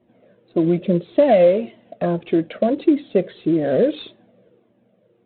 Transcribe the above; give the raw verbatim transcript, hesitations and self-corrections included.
So we can say after twenty-six years,